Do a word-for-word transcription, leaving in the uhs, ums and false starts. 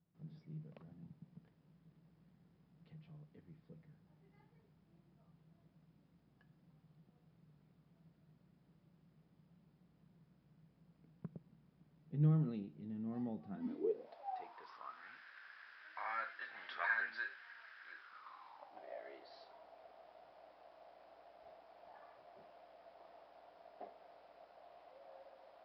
and just leave it running. Catch all every flicker. And normally, in a normal time, it wouldn't take this long, right? Uh, it depends. It, it varies.